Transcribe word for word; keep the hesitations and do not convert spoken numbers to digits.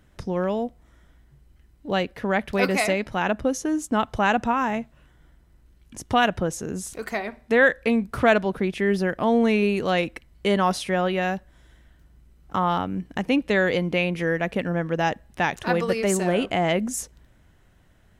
plural, like, correct way okay. to say platypuses, not platypi. It's platypuses. Okay. They're incredible creatures. They're only, like, in Australia. Um, I think they're endangered. I can't remember that factoid, but they so. lay eggs.